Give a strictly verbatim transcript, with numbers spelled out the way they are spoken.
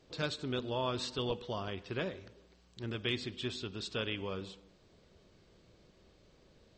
Testament laws still apply today. And the basic gist of the study was